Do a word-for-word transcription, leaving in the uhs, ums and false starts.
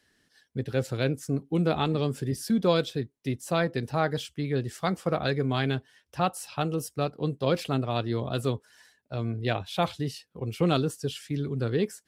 mit Referenzen unter anderem für die Süddeutsche, die Zeit, den Tagesspiegel, die Frankfurter Allgemeine, Taz, Handelsblatt und Deutschlandradio. Also ähm, ja, schachlich und journalistisch viel unterwegs.